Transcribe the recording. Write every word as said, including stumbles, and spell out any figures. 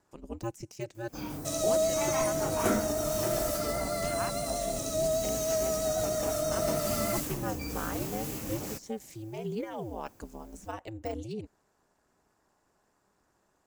und runter zitiert wird. Und interessanterweise hat meinen Digital Female Leader Award gewonnen. Das war in Berlin.